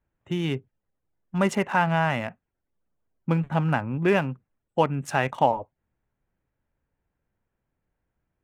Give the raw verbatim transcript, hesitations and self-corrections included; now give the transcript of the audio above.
ที่ไม่ใช่ท่าง่ายอะมึงทำหนังเรื่องคนชายขอบ